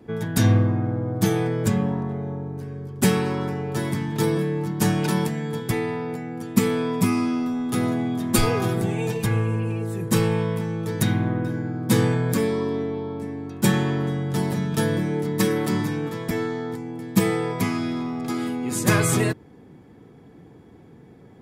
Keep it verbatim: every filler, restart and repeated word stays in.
I said